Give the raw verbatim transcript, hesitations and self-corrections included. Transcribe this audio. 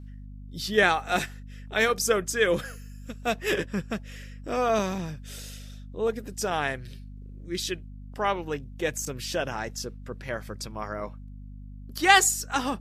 Yeah, uh, I hope so too. uh, look at the time. We should probably get some shut-eye to prepare for tomorrow. Yes! Oh,